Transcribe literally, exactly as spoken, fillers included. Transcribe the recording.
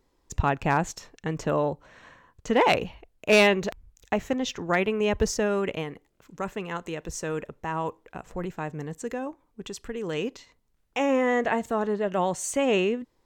podcast until today. And I finished writing the episode and roughing out the episode about uh, forty-five minutes ago, which is pretty late. And I thought it had all saved.